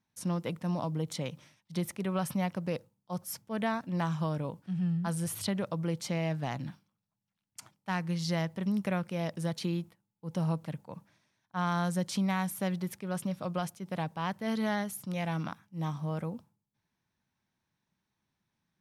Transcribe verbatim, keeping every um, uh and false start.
snout i k tomu obličeji. Vždycky jdu vlastně jakoby od spoda nahoru mm-hmm. a ze středu obličeje ven. Takže první krok je začít u toho krku. A začíná se vždycky vlastně v oblasti teda páteře směrama nahoru.